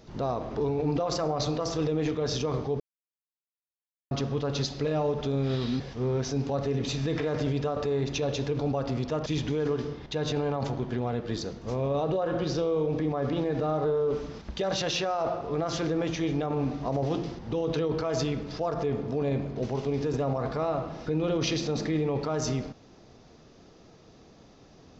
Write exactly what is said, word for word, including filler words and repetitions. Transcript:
Da, îmi dau seama, sunt astfel de meciuri care se joacă cu a început acest play-out, sunt poate lipsiți de creativitate, ceea ce trebuie combativitate, fiți dueluri, ceea ce noi n-am făcut prima repriză. A doua repriză un pic mai bine, dar chiar și așa, în astfel de meciuri am am avut două, trei ocazii foarte bune, oportunități de a marca. Când nu reușești să înscrii din ocazii,